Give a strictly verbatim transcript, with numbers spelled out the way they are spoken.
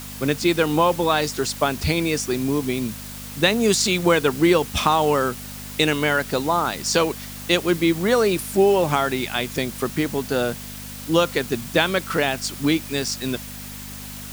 when it's either mobilized or spontaneously moving, then you see where the real power in America lies. So it would be really foolhardy, I think, for people to look at the Democrats' weakness in the